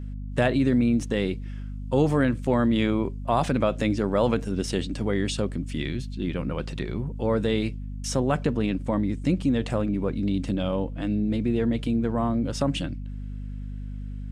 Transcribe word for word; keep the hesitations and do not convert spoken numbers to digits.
That either means they over-inform you often about things irrelevant to the decision to where you're so confused you don't know what to do, or they selectively inform you thinking they're telling you what you need to know, and maybe they're making the wrong assumption.